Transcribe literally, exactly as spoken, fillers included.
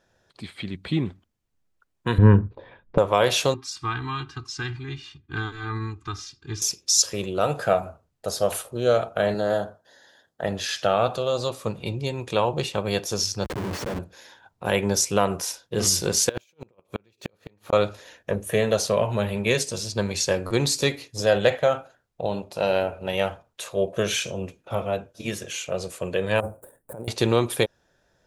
Die Philippinen. Mhm. Da war ich schon zweimal tatsächlich. Ähm, das ist Sri Lanka. Das war früher eine, ein Staat oder so von Indien, glaube ich, aber jetzt ist es natürlich ein eigenes Land. Ist, Mhm. ist sehr schön dort. Würde ich dir auf jeden Fall empfehlen, dass du auch mal hingehst. Das ist nämlich sehr günstig, sehr lecker und äh, naja, tropisch und paradiesisch. Also von dem her kann ich dir nur empfehlen.